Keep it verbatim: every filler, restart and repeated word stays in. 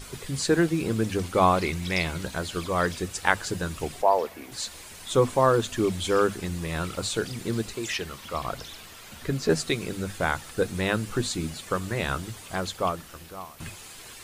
But consider the image of God in man as regards its accidental qualities, so far as to observe in man a certain imitation of God, consisting in the fact that man proceeds from man, as God from God.